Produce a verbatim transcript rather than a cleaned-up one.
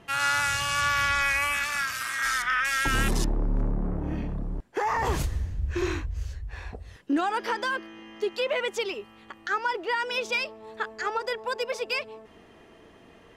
নরখাদক, তুই কি ভেবেছিলি আমার গ্রামে এসে আমাদের প্রতিবেশীকে